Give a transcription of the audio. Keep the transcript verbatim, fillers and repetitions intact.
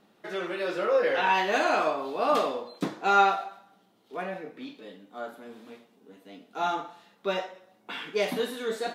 Doing videos earlier. I know. Whoa. Uh, why do I hear beeping? Oh, that's my, my, my thing. Um, but, yeah, so this is a receptacle.